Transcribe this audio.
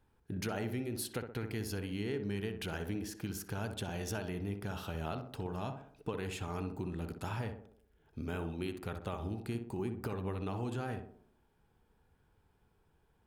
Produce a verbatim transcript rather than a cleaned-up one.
Driving instructor کے ذریعے میرے ڈرائیونگ اسکلز کا جائزہ لینے کا خیال تھوڑا پریشان کن لگتا ہے۔ میں امید کرتا ہوں کہ کوئی گڑبڑ نہ ہو جائے۔